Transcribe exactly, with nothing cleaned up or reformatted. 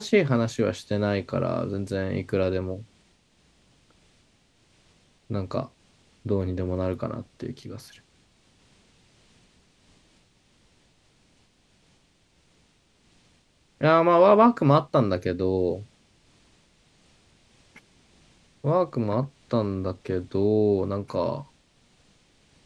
しい話はしてないから、全然いくらでも、なんか、どうにでもなるかなっていう気がする。いやー、まあ、ワワークもあったんだけど、ワークもあったんだけど、なんか、